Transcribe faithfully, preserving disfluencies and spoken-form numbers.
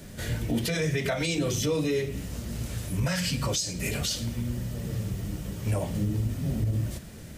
Ustedes de caminos, yo de mágicos senderos. No.